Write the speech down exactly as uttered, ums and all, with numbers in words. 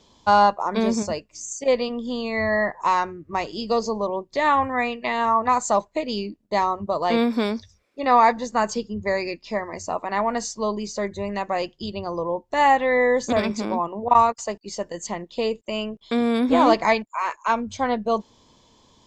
up. I'm mm-hmm. just like sitting here. Um, my ego's a little down right now. Not self-pity down, but like, mm-hmm. you know, I'm just not taking very good care of myself. And I want to slowly start doing that by like eating a little better, starting mm-hmm. to go on walks, like you said, the ten K thing. Mm-hmm. Yeah, like I, I I'm trying to build